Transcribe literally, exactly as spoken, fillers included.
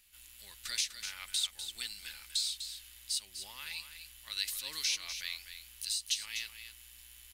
or pressure maps or wind maps. So why are they photoshopping this giant